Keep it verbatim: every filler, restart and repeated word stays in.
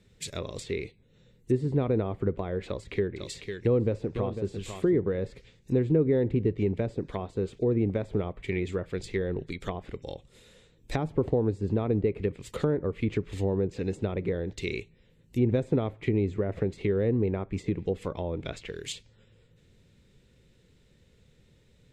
L L C. This is not an offer to buy or sell securities. securities. No investment no process investment is free of risk, and there's no guarantee that the investment process or the investment opportunities referenced herein will be profitable. Past performance is not indicative of current or future performance and is not a guarantee. The investment opportunities referenced herein may not be suitable for all investors.